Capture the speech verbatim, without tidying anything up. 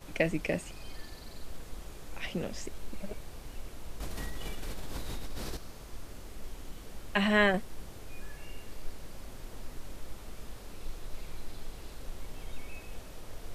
Casi, casi. Ay, no sé. Ajá.